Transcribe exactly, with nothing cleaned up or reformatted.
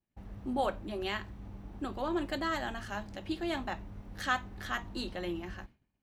บทอย่างเงี้ยหนูก็ว่ามันก็ได้แล้วนะคะแต่พี่ก็ยังแบบคัดคัดอีกอะไรอย่างเงี้ยค่ะ